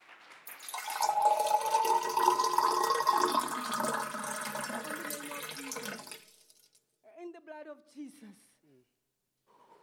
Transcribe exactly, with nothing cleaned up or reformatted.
In the blood of Jesus.